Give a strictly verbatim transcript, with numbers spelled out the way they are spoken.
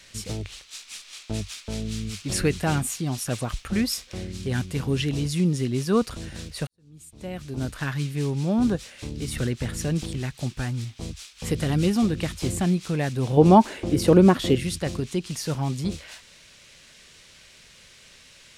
Il souhaita ainsi en savoir plus et interroger les unes et les autres sur ce mystère de notre arrivée au monde et sur les personnes qui l'accompagnent. C'est à la maison de quartier Saint-Nicolas de Romans et sur le marché juste à côté qu'il se rendit